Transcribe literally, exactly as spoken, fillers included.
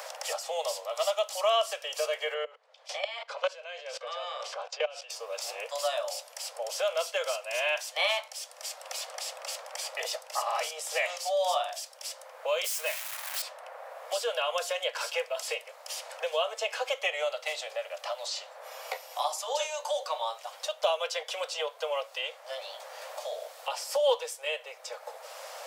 いやそうなの、なかなか撮らせていただける方じゃないじゃないですか、うん、ガチアーティストだし。本当だよ、まあ、お世話になってるからね。ね、よいしょ。ああいいっすね。すごい。わいいっすね。もちろんねアマちゃんにはかけませんよ。でもアマちゃんにかけてるようなテンションになるから楽しい。あ、そういう効果もあんだ。ちょっとアマちゃん気持ち寄ってもらっていい？何？こう。あ、そうですね。でじゃあこう。